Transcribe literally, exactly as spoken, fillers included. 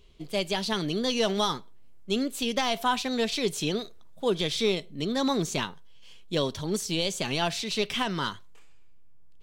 再加上您的愿望，您期待发生的事情，或者是您的梦想，有同学想要试试看吗？